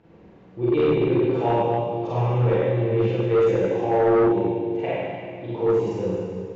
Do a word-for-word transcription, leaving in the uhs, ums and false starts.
We aim to become content innovation plays a core role in tech ecosystem.